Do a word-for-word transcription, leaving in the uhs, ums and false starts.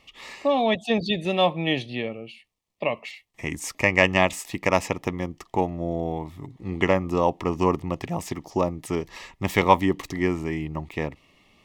São oitocentos e dezanove milhões de euros. Trocos. É isso. Quem ganhar se ficará certamente como um grande operador de material circulante na ferrovia portuguesa e não quer